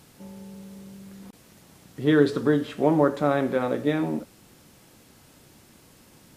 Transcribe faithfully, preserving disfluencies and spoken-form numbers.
Here is the bridge one more time down again.